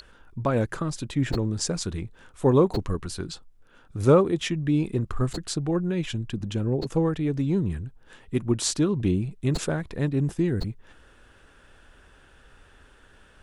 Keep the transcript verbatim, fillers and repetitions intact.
by a constitutional necessity for local purposes, though it should be in perfect subordination to the general authority of the Union, it would still be, in fact and in theory,